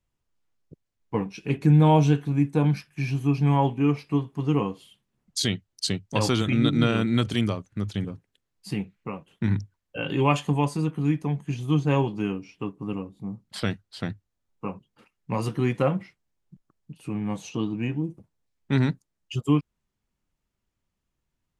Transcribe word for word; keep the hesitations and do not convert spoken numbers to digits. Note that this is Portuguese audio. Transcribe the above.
Pronto, é que nós acreditamos que Jesus não é o Deus Todo-Poderoso. Sim, sim. Ou É o seja, na, Filho de na, Deus. na Trindade, na Trindade. Sim, pronto. Uhum. Eh, Eu acho que vocês acreditam que Jesus é o Deus Todo-Poderoso, não é? Sim, sim. Pronto. Nós acreditamos, segundo o nosso estudo de Bíblia, Uhum. Jesus